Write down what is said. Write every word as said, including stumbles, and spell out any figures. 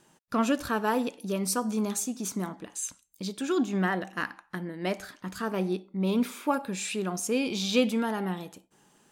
Quand je travaille, il y a une sorte d'inertie qui se met en place. J'ai toujours du mal à, à me mettre à travailler, mais une fois que je suis lancée, j'ai du mal à m'arrêter.